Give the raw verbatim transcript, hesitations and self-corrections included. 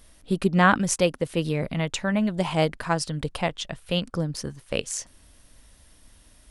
He could not mistake the figure, and a turning of the head caused him to catch a faint glimpse of the face.